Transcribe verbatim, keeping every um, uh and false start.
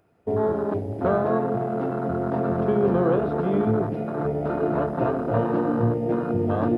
Come to the rescue. Come